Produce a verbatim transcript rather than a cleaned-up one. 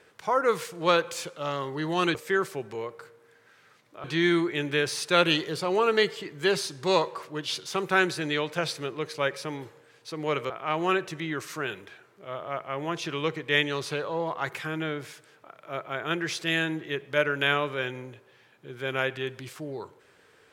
Part of what uh, we wanted Fearful Book uh, do in this study is I want to make this book, which sometimes in the Old Testament looks like some somewhat of a, I want it to be your friend. Uh, I, I want you to look at Daniel and say, oh, I kind of, I, I understand it better now than than I did before.